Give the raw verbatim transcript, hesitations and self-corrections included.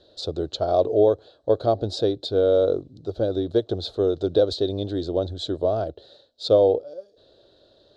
of their child, or or compensate uh, the the victims for the devastating injuries, the ones who survived. So